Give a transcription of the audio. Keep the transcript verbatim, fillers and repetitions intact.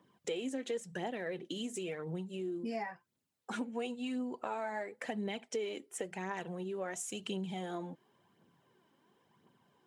days are just better and easier when you, yeah. when you are connected to God, when you are seeking him